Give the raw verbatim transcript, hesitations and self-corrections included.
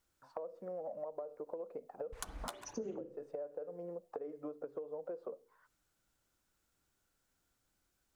Só assim uma base que eu coloquei, entendeu? Sim. Pode ser assim, até no mínimo três, duas pessoas ou uma pessoa.